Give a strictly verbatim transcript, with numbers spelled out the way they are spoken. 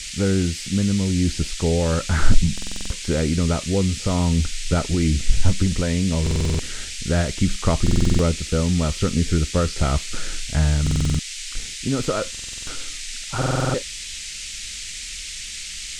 There's minimal use of score. but, uh, you know, that one song that we have been playing or that keeps cropping throughout the film, well, certainly through the first half. Um, you know, so I, I,